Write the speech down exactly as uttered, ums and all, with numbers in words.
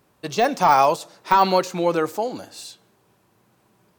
the Gentiles, how much more their fullness?